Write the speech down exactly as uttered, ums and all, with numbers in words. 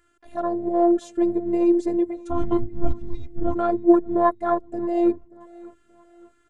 I had a long string of names, and every time I would leave one, I would mark out the name.